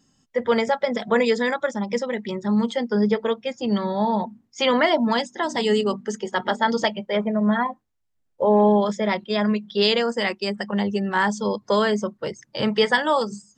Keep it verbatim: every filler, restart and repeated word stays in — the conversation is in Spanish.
te pones a pensar, bueno, yo soy una persona que sobrepiensa mucho, entonces yo creo que si no, si no me demuestra, o sea, yo digo, pues, ¿qué está pasando? O sea, ¿qué estoy haciendo mal? ¿O será que ya no me quiere? ¿O será que ya está con alguien más? O todo eso, pues, empiezan los,